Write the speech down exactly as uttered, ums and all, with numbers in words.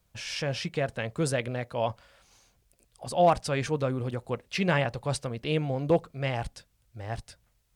sikertelen közegnek a, az arca is odaül, hogy akkor csináljátok azt, amit én mondok, mert, mert